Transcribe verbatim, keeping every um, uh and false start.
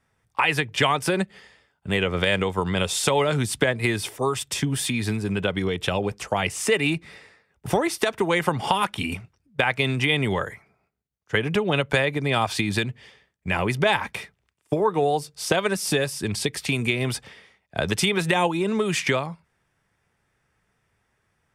Isaac Johnson, a native of Andover, Minnesota, who spent his first two seasons in the W H L with Tri-City before he stepped away from hockey back in January. Traded to Winnipeg in the offseason. Now he's back. Four goals, seven assists in sixteen games. Uh, the team is now in Moose Jaw.